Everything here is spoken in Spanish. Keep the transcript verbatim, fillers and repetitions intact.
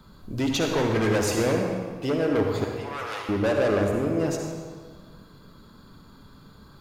Dicha congregación tiene el objetivo de ayudar a las niñas